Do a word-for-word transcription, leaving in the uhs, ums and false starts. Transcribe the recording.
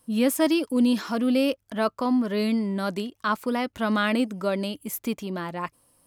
यसरी उनीहरूले रकम ऋण नदिई आफूलाई प्रमाणित गर्ने स्थितिमा राखे।